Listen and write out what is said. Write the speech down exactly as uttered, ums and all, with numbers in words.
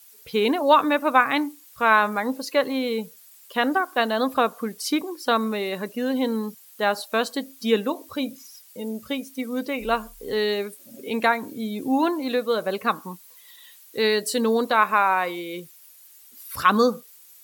pæne ord med på vejen fra mange forskellige kanter, blandt andet fra Politikken, som øh, har givet hende deres første dialogpris. En pris, de uddeler øh, en gang i ugen i løbet af valgkampen øh, til nogen, der har øh, fremmet